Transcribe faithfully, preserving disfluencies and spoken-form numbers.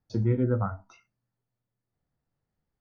sedere davanti.